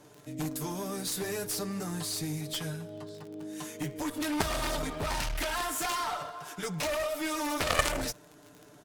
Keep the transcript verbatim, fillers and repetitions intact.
И твой свет со мной сейчас. И путь мне новый показал любовью верность.